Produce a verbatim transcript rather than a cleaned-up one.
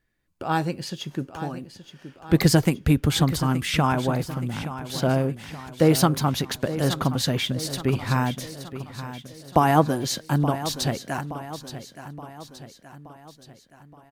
I think it's such a good point, because I think people sometimes shy away from that. So they sometimes expect those conversations to be had by others and not to take that.